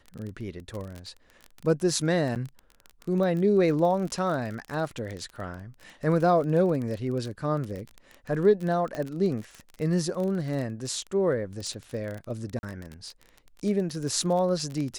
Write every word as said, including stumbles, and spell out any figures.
repeated Torres. But this man, whom I knew a long time after his crime, and without knowing that he was a convict, had written out at length in his own hand the story of this affair of the diamonds, even to the smallest detail.